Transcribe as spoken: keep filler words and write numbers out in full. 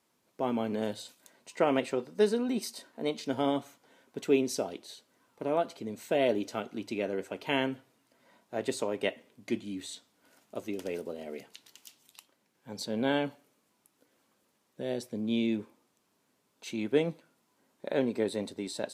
by my nurse to try and make sure that there's at least an inch and a half between sites. But I like to keep them fairly tightly together if I can, uh, just so I get good use of the available area. And so now, there's the new tubing. It only goes into these sets